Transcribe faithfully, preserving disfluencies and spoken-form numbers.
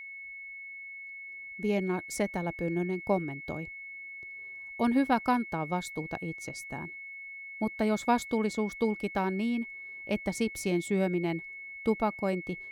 Vienna Setälä-Pynnönen kommentoi. On hyvä kantaa vastuuta itsestään, mutta jos vastuullisuus tulkitaan niin, että sipsien syöminen, tupakointi